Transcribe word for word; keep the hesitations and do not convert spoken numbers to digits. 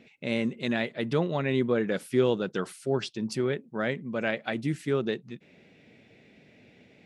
And, and I, I don't want anybody to feel that they're forced into it. Right. But I, I do feel that